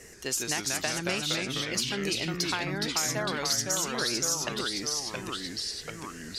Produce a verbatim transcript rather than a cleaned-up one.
This, this next, next animation, animation is from the entire Ceros series. series.